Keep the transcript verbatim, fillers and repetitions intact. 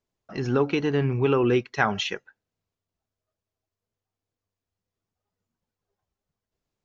is located in Willow Lake Township.